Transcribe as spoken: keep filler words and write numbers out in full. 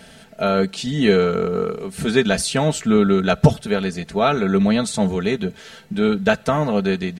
euh, qui euh, faisait de la science le, le, la porte vers les étoiles, le moyen de s'envoler, de, de, d'atteindre des, des,